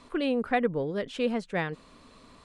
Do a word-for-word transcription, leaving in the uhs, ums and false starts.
Equally incredible that she has drowned